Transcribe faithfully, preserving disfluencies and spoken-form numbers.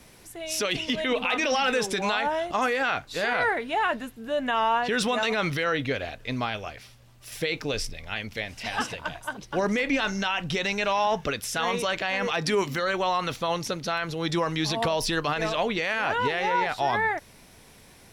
So you, I did a lot of this, didn't what? I? Oh, yeah. Sure, yeah, just the nod. Here's one yeah. thing I'm very good at in my life. Fake listening. I am fantastic at. Or maybe I'm not getting it all, but it sounds right. like I am. I do it very well on the phone sometimes when we do our music oh, calls here behind these. Oh, yeah. Yeah, yeah, yeah, yeah. yeah. Sure. Oh,